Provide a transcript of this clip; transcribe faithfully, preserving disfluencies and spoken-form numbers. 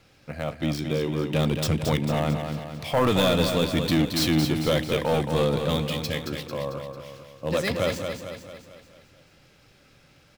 and a half B's a day. We're down to ten point nine. Part of that is likely due to the fact that all the L N G tankers are all that capacity.